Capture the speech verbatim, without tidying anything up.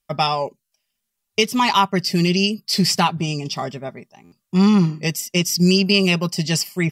about, it's my opportunity to stop being in charge of everything. Mm. It's, it's me being able to just free